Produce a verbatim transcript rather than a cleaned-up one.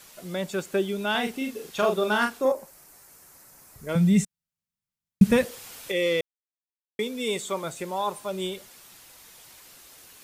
Manchester United. Ciao Donato, grandissimo. E quindi insomma siamo orfani